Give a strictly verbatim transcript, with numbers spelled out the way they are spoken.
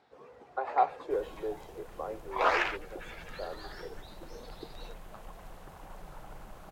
I have to admit that my horizon has expanded.